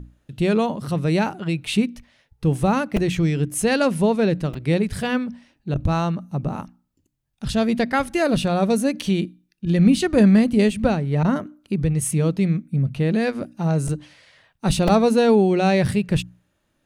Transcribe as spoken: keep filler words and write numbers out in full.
שתהיה לו חוויה רגשית טובה, כדי שהוא ירצה לבוא ולתרגל איתכם לפעם הבאה. עכשיו התעכבתי על השלב הזה, כי למי שבאמת יש בעיה, היא בנסיעות עם, עם הכלב, אז השלב הזה הוא אולי הכי קשה.